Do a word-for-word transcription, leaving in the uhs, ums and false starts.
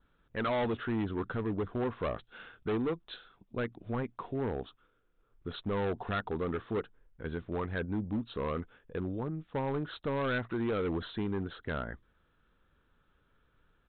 and all the trees were covered with hoarfrost. They looked like white corals. The snow crackled underfoot as if one had new boots on, and one falling star after the other was seen in the sky.